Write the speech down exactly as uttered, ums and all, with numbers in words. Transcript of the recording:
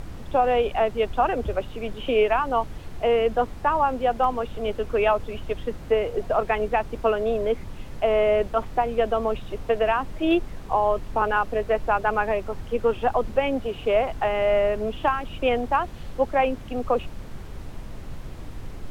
Wczoraj wieczorem, czy właściwie dzisiaj rano dostałam wiadomość, nie tylko ja, oczywiście wszyscy z organizacji polonijnych dostali wiadomość z federacji od pana prezesa Adama Gajkowskiego, że odbędzie się msza święta w ukraińskim kościele.